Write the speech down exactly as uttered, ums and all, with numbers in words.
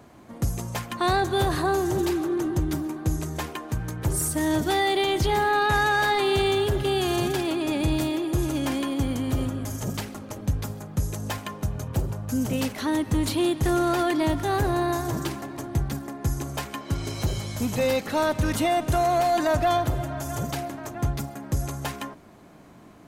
अब हम सवर जाएंगे, देखा तुझे तो लगा, देखा तुझे तो लगा